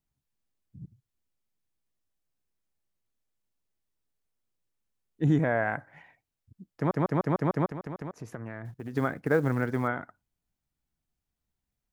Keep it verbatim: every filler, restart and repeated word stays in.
Iya, cuma cuma cuma cuma cuma cuma cuma cuma sistemnya. Jadi cuma kita benar-benar cuma